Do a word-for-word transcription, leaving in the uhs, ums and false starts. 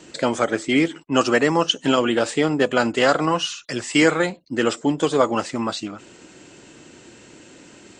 que vamos a recibir, nos veremos en la obligación de plantearnos el cierre de los puntos de vacunación masiva.